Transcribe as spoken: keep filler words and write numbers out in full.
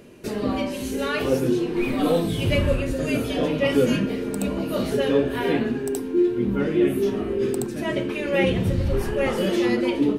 Nice. You then got your Floridian dressing. You've got some um, turnip puree and some little squares of turnip.